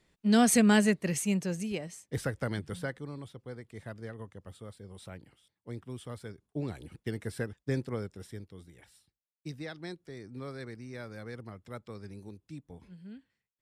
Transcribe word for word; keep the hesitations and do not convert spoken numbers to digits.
No hace más de trescientos días. Exactamente. O sea que uno no se puede quejar de algo que pasó hace dos años o incluso hace un año. Tiene que ser dentro de trescientos días. Idealmente no debería de haber maltrato de ningún tipo. Uh-huh.